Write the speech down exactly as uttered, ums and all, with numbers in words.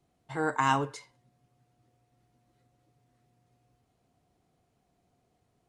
her out.